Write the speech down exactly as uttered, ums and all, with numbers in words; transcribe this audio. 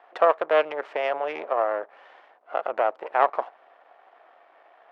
talk about in your family are uh, about the alcohol